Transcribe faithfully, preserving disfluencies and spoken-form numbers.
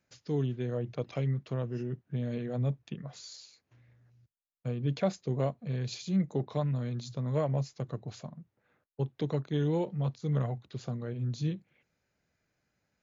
ストーリーで描いたタイムトラベル恋愛映画になっています。はい、でキャストが、えー、主人公カンナを演じたのが松たか子さん、夫翔を松村北斗さんが演じ、